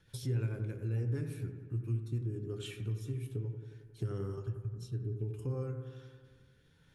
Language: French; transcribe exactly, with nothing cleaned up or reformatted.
qui a la, la, l'A M F, l'autorité des marchés financiers, justement, qui a un référentiel de contrôle,